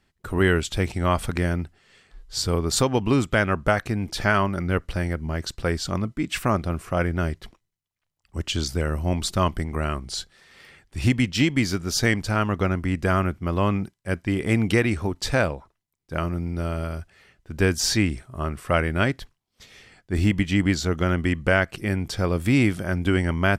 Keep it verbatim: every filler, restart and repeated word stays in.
career is taking off again. So the Sobo Blues Band are back in town, and they're playing at Mike's Place on the beachfront on Friday night, which is their home stomping grounds. The Heebie-Jeebies at the same time are going to be down at Melon at the Ein Gedi Hotel down in uh, the Dead Sea on Friday night. The Heebie-Jeebies are going to be back in Tel Aviv and doing a